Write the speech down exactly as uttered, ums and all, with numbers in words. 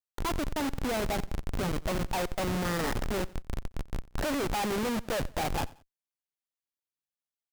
ถ้าทุกคนเคลียร์กันอย่างตรงไปตรงมาคือคือถึงตอนนี้ยังเจ็บแต่แบบ